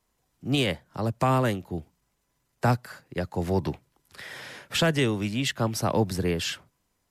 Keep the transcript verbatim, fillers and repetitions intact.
Nie, ale pálenku. Tak, ako vodu. Všade ju vidíš, kam sa obzrieš.